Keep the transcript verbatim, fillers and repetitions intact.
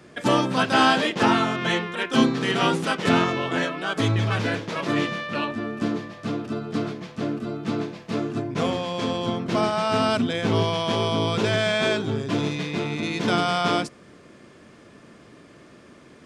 Fu fatalità, mentre tutti lo sappiamo, è una vittima del profitto. Non parlerò delle dita